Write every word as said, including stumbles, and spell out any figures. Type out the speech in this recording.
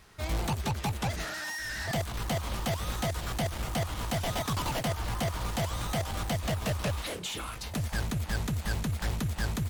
Headshot.